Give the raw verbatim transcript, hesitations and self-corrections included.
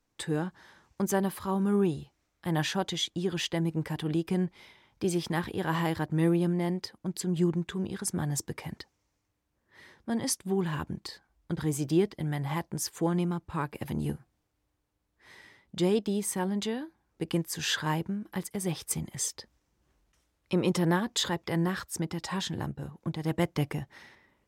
Tör, und seiner Frau Marie, einer schottisch-irischstämmigen Katholikin, die sich nach ihrer Heirat Miriam nennt und zum Judentum ihres Mannes bekennt. Man ist wohlhabend und residiert in Manhattans vornehmer Park Avenue. J D Salinger beginnt zu schreiben, als er sechzehn ist. Im Internat schreibt er nachts mit der Taschenlampe unter der Bettdecke,